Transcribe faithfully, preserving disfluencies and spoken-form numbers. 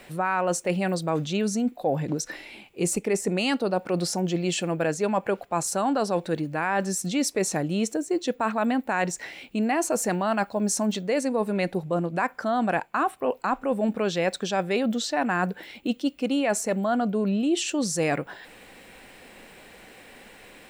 valas, terrenos baldios e córregos. Esse crescimento da produção de lixo no Brasil é uma preocupação das autoridades, de especialistas e de parlamentares. E nessa semana, a Comissão de Desenvolvimento Urbano da Câmara apro- aprovou um projeto que já veio do Senado e que cria a Semana do Lixo Zero.